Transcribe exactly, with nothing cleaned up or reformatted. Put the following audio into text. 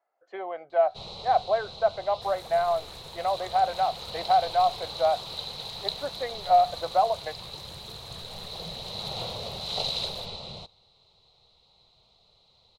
too, and uh, yeah, players stepping up right now, and you know they've had enough. They've had enough, and uh, interesting uh, development.